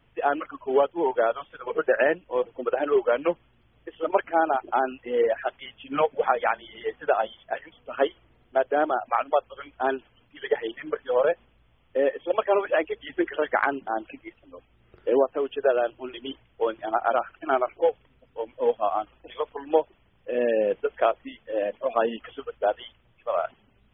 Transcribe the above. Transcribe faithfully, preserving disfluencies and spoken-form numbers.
si aan marka koowaad u ogaano sida wax u dhaceen oo xukuumad ahaan u ogaano isla markaana aan xaqiijino waxa yani sida ay ayuu tahay maadaama macluumaad badan aan laga haynin markii hore isla markaana wixii aan ka geysan karo gacan aan ka geysano waa taa ujeedada aan u nimi oo inaan arko oo aan la kulmo dadkaasi waxay kasoo badbaaday